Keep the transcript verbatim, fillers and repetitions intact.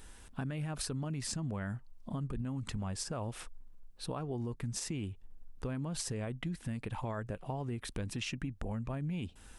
I may have some money somewhere, unbeknown to myself, so I will look and see, though I must say I do think it hard that all the expenses should be borne by me.